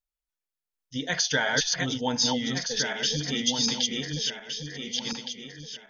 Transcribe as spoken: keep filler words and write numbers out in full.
The extract was once used as a pH indicator.